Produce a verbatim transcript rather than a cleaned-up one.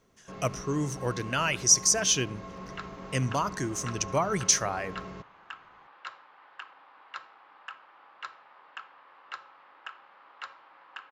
approve or deny his succession, Mbaku from the Jabari tribe.